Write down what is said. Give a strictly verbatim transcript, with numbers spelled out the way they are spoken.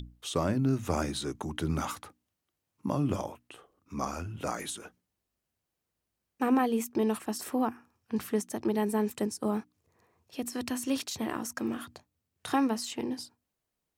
Seine weise gute Nacht. Mal laut, mal leise. Mama liest mir noch was vor und flüstert mir dann sanft ins Ohr. Jetzt wird das Licht schnell ausgemacht. Träum was Schönes.